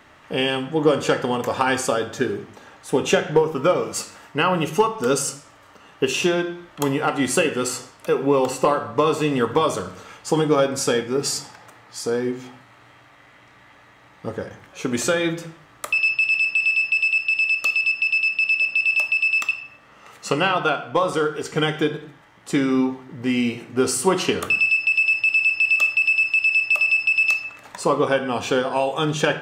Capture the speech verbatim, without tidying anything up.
And we'll go ahead and check the one at the high side too. So we'll check both of those. Now when you flip this, it should, when you after you save this, it will start buzzing your buzzer. So let me go ahead and save this. Save. Okay, should be saved. So now that buzzer is connected to the this switch here. So I'll go ahead and I'll show you. I'll uncheck